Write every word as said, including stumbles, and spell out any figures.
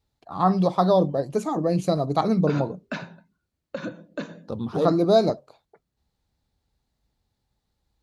عنده حاجه وأربعين تسعة وأربعين سنه بيتعلم برمجه. طب ما حلو. وخلي بالك،